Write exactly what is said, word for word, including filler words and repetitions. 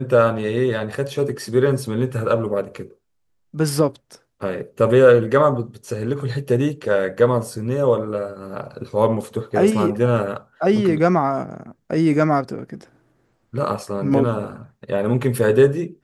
انت يعني ايه يعني خدت شويه اكسبيرينس من اللي انت هتقابله بعد كده. بالظبط. هاي طب هي الجامعه بت- بتسهل لكم الحته دي كجامعه صينيه، ولا الحوار مفتوح كده؟ اصلا اي عندنا اي ممكن. جامعة اي جامعة بتبقى كده. لا اصلا الموضوع عندنا يعني ممكن في اعدادي